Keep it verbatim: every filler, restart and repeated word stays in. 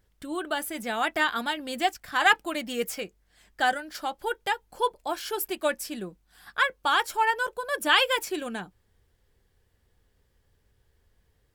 Tour বাসে যাওয়াটা আমার মেজাজ খারাপ করে দিয়েছে কারণ সফরটা খুব অস্বস্তিকর ছিল আর পা ছড়ানোর কোনও জায়গা ছিল না।